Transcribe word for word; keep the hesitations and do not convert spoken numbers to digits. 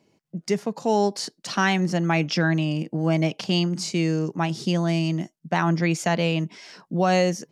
difficult times in my journey when it came to my healing, boundary setting, was